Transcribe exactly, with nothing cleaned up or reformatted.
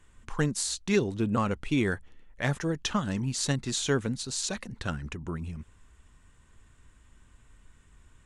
Prince still did not appear. After a time he sent his servants a second time to bring him.